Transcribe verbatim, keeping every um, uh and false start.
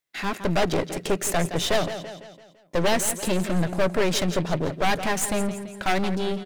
half the budget to kickstart the show. The rest came from the Corporation for Public Broadcasting, Carnegie,